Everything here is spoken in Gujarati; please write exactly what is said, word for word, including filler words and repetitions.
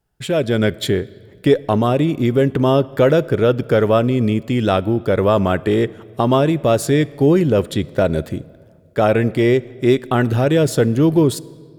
નિરાશાજનક છે કે અમારી ઇવેન્ટમાં કડક રદ કરવાની નીતિ લાગુ કરવા માટે અમારી પાસે કોઈ લવચીકતા નથી કારણ કે એક અણધાર્યા સંજોગો